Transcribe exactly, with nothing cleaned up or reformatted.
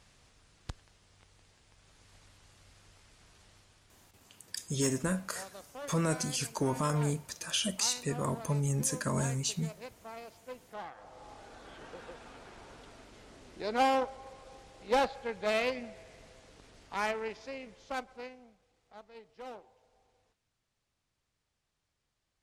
Jednak ponad ich głowami ptaszek śpiewał pomiędzy gałęźmi. You know, yesterday I received something of a jolt.